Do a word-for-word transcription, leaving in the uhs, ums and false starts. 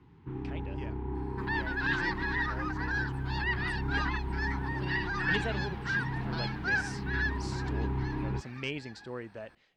Kinda. Yeah. And is that a little cheap for like this story? You know, this amazing story that